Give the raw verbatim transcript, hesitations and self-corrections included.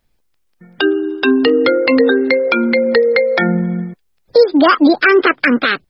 Ih, gak diangkat-angkat.